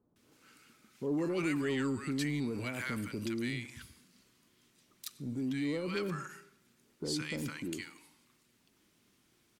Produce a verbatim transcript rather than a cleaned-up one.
or whatever, or whatever your routine would happen, happen to be. Do, Do you ever say thank, thank you? you?